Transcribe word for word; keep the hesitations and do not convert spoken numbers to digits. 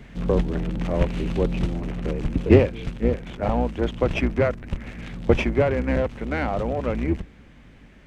program policies, what you want to say. Yes, yes. I want just what you've got, what you've got in there up to now. I don't want a new